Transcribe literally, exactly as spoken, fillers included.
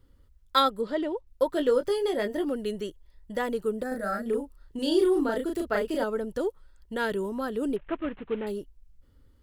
ఆ గుహలో ఒక లోతైన రంధ్రం ఉండింది, దాని గుండా రాళ్ళు, నీరు మరుగుతూ పైకి రావడంతో నా రోమాలు నిక్కపొడుచుకున్నాయి.